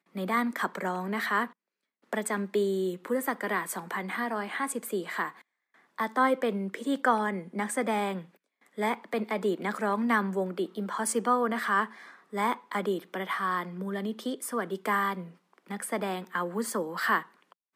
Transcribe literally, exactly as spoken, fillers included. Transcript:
ในด้านขับร้องนะคะประจำปีพุทธศักราชสองพันห้าร้อยห้าสิบสี่ค่ะอาต้อยเป็นพิธีกรนักแสดงและเป็นอดีตนักร้องนำวง The Impossible นะคะและอดีตประธานมูลนิธิสวัสดิการนักแสดงอาวุโสค่ะ